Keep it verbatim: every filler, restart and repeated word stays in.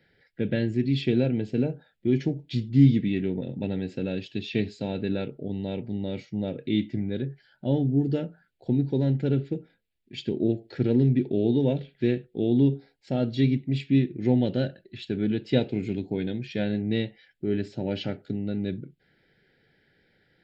Ve benzeri şeyler mesela böyle çok ciddi gibi geliyor ba- bana, mesela işte şehzadeler, onlar bunlar şunlar eğitimleri. Ama burada komik olan tarafı, işte o kralın bir oğlu var ve oğlu sadece gitmiş bir Roma'da işte böyle tiyatroculuk oynamış. Yani ne böyle savaş hakkında ne